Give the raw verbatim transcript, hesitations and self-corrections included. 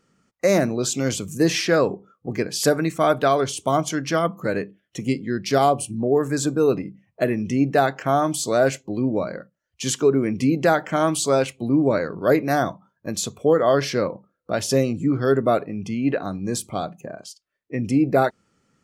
And listeners of this show will get a seventy-five dollars sponsored job credit to get your jobs more visibility at Indeed.com slash Blue Wire. Just go to Indeed.com slash Blue Wire right now and support our show by saying you heard about Indeed on this podcast. Indeed.